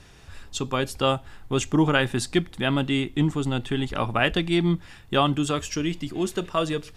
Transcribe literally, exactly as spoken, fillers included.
Sobald es da was Spruchreifes gibt, werden wir die Infos natürlich auch weitergeben. Ja, und du sagst schon richtig, Osterpause. Ich habe